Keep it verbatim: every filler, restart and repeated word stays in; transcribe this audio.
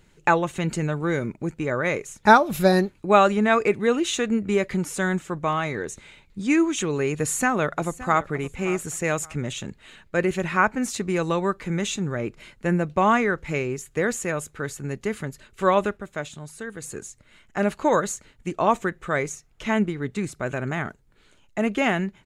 elephant in the room with B R As. Elephant? Well, you know, it really shouldn't be a concern for buyers. Usually, the seller of a property pays the sales commission, but if it happens to be a lower commission rate, then the buyer pays their salesperson the difference for all their professional services. And of course, the offered price can be reduced by that amount. And again,